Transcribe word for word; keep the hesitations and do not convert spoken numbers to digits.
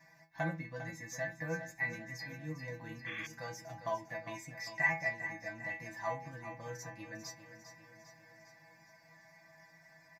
Hello people, this is Self-Turds, and in this video we are going to discuss about the basic stack algorithm, that is how to reverse a given sequence.